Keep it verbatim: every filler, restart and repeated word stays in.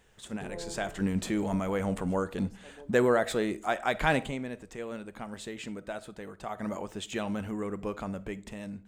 Fanatics this afternoon too on my way home from work, and they were actually I, I kind of came in at the tail end of the conversation, but that's what they were talking about with this gentleman who wrote a book on the Big Ten